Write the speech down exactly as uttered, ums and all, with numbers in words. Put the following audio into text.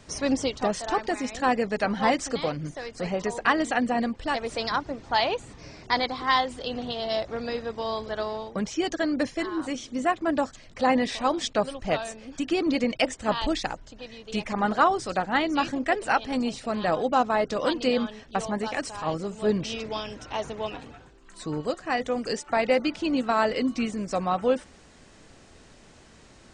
Das Top, das ich trage, wird am Hals gebunden. So hält es alles an seinem Platz. Und hier drin befinden sich, wie sagt man doch, kleine Schaumstoffpads. Die geben dir den extra Push-Up. Die kann man raus oder rein machen, ganz abhängig von der Oberweite und dem, was man sich als Frau so wünscht. Zurückhaltung ist bei der Bikini-Wahl in diesem Sommer wohl